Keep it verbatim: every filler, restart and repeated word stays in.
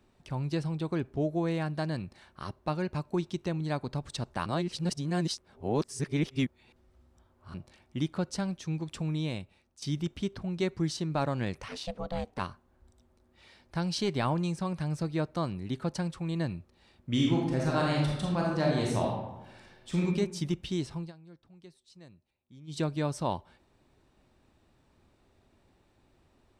경제 성적을 보고해야 한다는 압박을 받고 있기 때문이라고 덧붙였다. 리커창 중국 총리의 지디피 통계 불신 발언을 다시 보도했다. 당시 랴오닝성 당석이었던 리커창 총리는 미국 대사관에 초청받은 자리에서 중국의 지디피 성장률 통계 수치는 인위적이어서